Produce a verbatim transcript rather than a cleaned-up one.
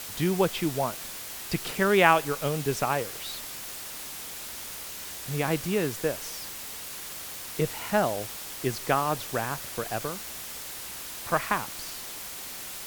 do what you want, to carry out your own desires. And the idea is this: if hell is God's wrath forever, perhaps,